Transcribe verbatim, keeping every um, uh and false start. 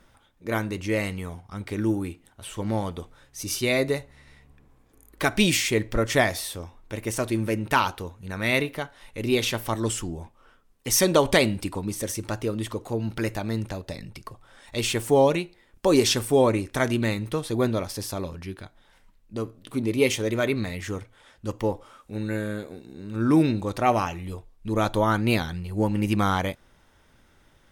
grande genio, anche lui a suo modo, si siede, capisce il processo perché è stato inventato in America e riesce a farlo suo. Essendo autentico, mister Simpatia è un disco completamente autentico. Esce fuori, poi esce fuori Tradimento, seguendo la stessa logica. Do- quindi riesce ad arrivare in major dopo un, un lungo travaglio durato anni e anni, Uomini di mare.